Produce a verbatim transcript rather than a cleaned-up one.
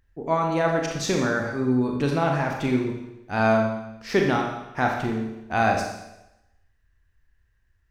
on the average consumer who does not have to, uh, should not have to uh,